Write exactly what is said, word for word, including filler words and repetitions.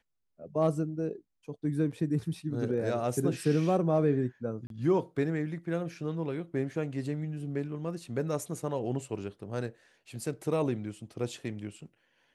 Ya bazen de çok da güzel bir şey değilmiş gibi duruyor Ya yani. aslında Senin, senin var mı abi evlilik planı? Yok, benim evlilik planım şundan dolayı yok. Benim şu an gecem gündüzüm belli olmadığı için ben de aslında sana onu soracaktım. Hani şimdi sen tır alayım diyorsun, tıra çıkayım diyorsun.